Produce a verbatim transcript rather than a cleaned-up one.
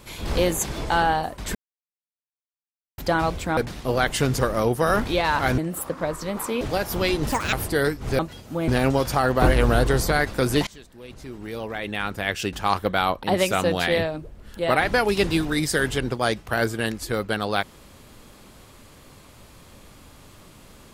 is uh, Donald Trump. Elections are over? Yeah, and wins the presidency. Let's wait until after the win. Then we'll talk about it in retrospect, because it's just way too real right now to actually talk about in I think some so way. Too. Yeah. But I bet we can do research into like presidents who have been elected